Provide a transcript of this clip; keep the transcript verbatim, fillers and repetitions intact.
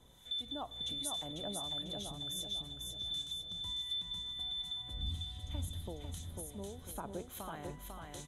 did not produce not any produce alarm any conditions. Alarm Test four, small, small fabric, fabric fire. fire.